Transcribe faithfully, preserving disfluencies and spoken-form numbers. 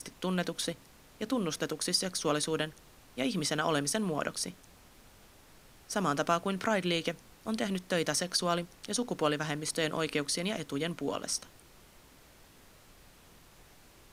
tunnetuksi ja tunnustetuksi seksuaalisuuden ja ihmisenä olemisen muodoksi. Samaan tapaan kuin Pride-liike on tehnyt töitä seksuaali- ja sukupuolivähemmistöjen oikeuksien ja etujen puolesta.